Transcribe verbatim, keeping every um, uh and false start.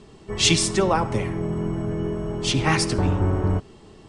She's still out there. She has to be.